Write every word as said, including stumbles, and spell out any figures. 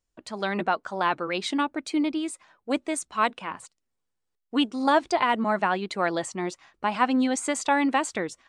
to learn about collaboration opportunities with this podcast. We'd love to add more value to our listeners by having you assist our investors